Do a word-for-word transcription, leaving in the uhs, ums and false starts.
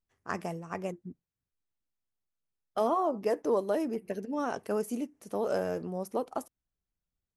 عجل عجل. اه بجد والله بيستخدموها كوسيلة تطو... آه، مواصلات اصلا.